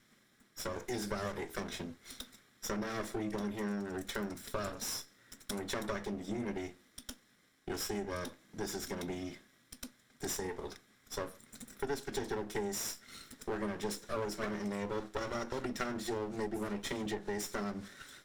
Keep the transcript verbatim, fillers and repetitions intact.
So it is validate function. So now if we go in here and return false, and we jump back into Unity, you'll see that this is going to be disabled. So for this particular case, we're going to just always want to enable, but uh, there'll be times you'll maybe want to change it based on